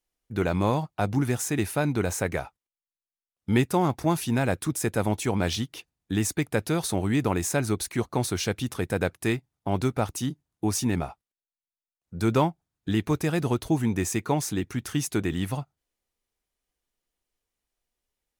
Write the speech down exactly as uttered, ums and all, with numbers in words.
de la mort a bouleversé les fans de la saga. Mettant un point final à toute cette aventure magique, les spectateurs sont rués dans les salles obscures quand ce chapitre est adapté, en deux parties, au cinéma. Dedans, les Potterheads retrouvent une des séquences les plus tristes des livres,